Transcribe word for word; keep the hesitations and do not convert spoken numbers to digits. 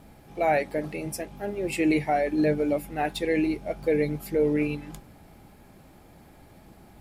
Plai contains an unusually high level of naturally occurring fluorine.